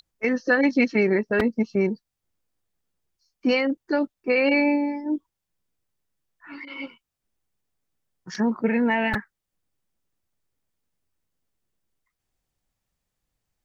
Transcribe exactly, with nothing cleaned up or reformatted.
Está difícil, está difícil. Siento que no se me ocurre nada.